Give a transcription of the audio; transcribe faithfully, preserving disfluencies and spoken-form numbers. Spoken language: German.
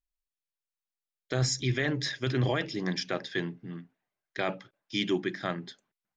Das Event wird in Reutlingen stattfinden, gab Guido bekannt.